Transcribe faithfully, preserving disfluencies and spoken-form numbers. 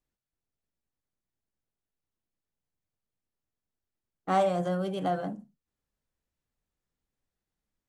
ايوه، زودي لبن.